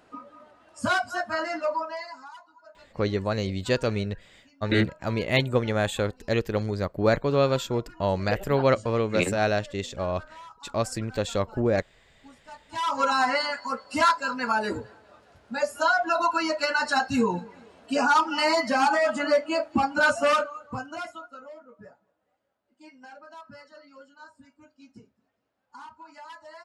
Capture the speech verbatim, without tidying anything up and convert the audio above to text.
Hogy van egy widget, amin, amin, ami egy gombnyomással elő tudom húzni a kú er kód olvasót, a metróval való beszállást és, a, és azt, hogy mutassa a kú er.